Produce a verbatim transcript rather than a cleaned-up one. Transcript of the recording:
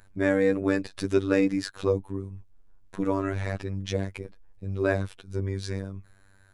Marian went to the ladies' cloakroom, put on her hat and jacket, and left the museum.